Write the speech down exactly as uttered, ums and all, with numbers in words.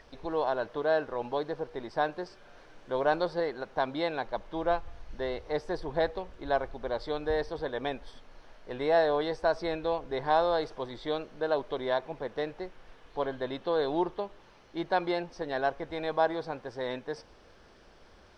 a la altura del romboide fertilizantes, lográndose también la captura de este sujeto y la recuperación de estos elementos. El día de hoy está siendo dejado a disposición de la autoridad competente por el delito de hurto y también señalar que tiene varios antecedentes